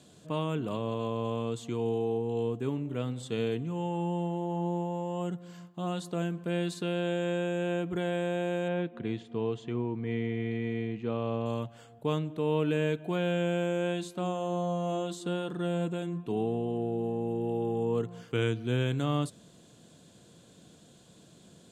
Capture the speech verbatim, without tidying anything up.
palacio de un gran Señor, hasta en pesebre Cristo se humilla. Cuánto le cuesta ser redentor. Vedle nace